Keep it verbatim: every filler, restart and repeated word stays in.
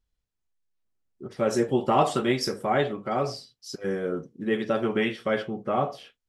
Fazer contatos também, que você faz, no caso. Você inevitavelmente faz contatos.